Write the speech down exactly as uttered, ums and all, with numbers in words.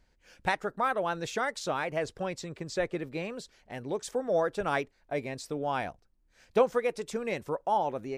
Patrick Marleau on the Sharks side has points in consecutive games and looks for more tonight against the Wild. Don't forget to tune in for all of the